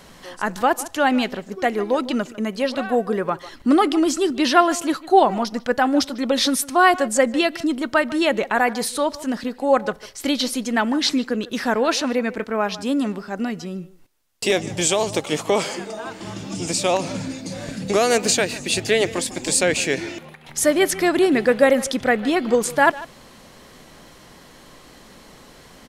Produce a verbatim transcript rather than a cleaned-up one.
А двадцать километров Виталий Логинов и Надежда Гоголева. Многим из них бежалось легко, может быть потому, что для большинства этот забег не для победы, а ради собственных рекордов, встречи с единомышленниками и хорошим времяпрепровождением в выходной день. Я бежал так легко, дышал. Главное дышать, впечатления просто потрясающие. В советское время гагаринский пробег был старт